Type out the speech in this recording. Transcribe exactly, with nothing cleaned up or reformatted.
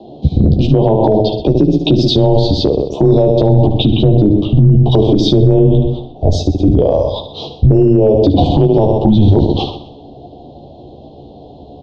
Je me rends compte. Petite question, c'est ça. Faudrait attendre pour quelqu'un de plus professionnel à cet égard. Mais euh, tu pourrais t'en poser une autre.